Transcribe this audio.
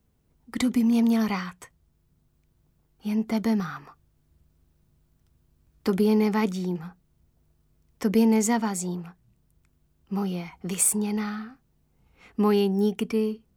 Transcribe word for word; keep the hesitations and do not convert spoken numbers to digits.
Kdo by mě měl rád? Jen tebe mám. Tobě nevadím, tobě nezavazím. Moje vysněná, moje nikdy